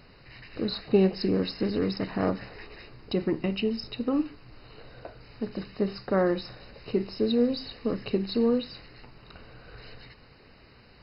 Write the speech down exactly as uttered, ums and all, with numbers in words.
those fancier scissors that have different edges to them, like the Fiskars Kid Scissors or Kidzors.